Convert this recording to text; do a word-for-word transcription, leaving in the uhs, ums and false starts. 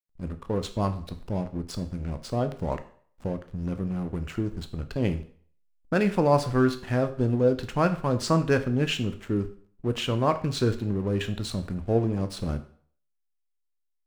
and a correspondence of thought with something outside thought, thought can never know when truth has been attained. Many philosophers have been led to try to find some definition of truth which shall not consist in relation to something wholly outside.